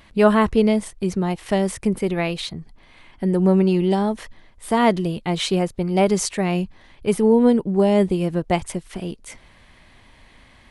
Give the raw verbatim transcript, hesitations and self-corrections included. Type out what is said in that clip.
Your happiness is my first consideration, and the woman you love, sadly as she has been led astray, is a woman worthy of a better fate.